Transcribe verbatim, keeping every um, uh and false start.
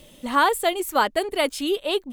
ल्हास आणि स्वातंत्र्याची एक